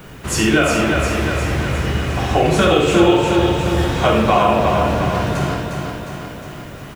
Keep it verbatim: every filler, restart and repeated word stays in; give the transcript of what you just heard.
急了，急了，急了，红色的书很薄。